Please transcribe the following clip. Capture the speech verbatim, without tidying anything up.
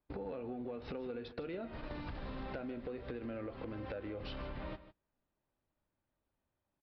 o algún walkthrough de la historia, también podéis pedírmelo en los comentarios.